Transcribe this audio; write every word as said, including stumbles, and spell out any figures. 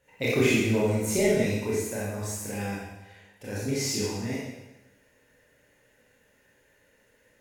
Eccoci di nuovo insieme in questa nostra trasmissione